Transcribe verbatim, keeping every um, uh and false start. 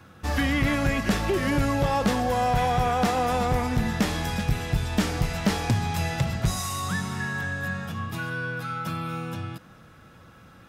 Feeling you are the one.